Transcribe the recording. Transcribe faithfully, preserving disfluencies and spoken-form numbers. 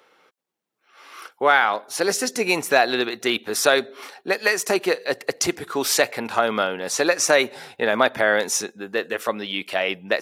Wow. So let's just dig into that a little bit deeper. So let, let's take a, a, a typical second homeowner. So let's say, you know, my parents, they're from the U K. Let's